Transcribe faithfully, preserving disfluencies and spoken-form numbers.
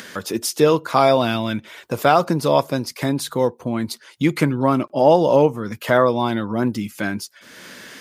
It's still Kyle Allen. The Falcons offense can score points. You can run all over the Carolina run defense.